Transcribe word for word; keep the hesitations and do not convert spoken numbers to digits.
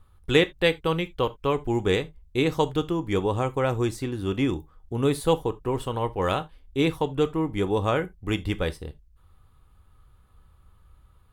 Plate tectonic তত্ত্বৰ পূৰ্বে এই শব্দটো ব্যৱহাৰ কৰা হৈছিল যদিও ঊনৈশ সত্তৰ চনৰ পৰা এই শব্দটোৰ ব্যৱহাৰ বৃদ্ধি পাইছে।